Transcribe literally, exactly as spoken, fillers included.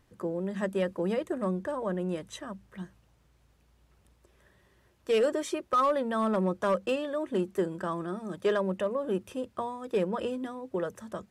Cụ hạt địa cụ giấy tôi lòng cao và nó nhẹ chọc là chị ưu tôi ship báo lên nó là một tàu ý lúc lì tưởng cầu nó chỉ là một trong lúc lì thi o chị mỗi ý nó cụ là thật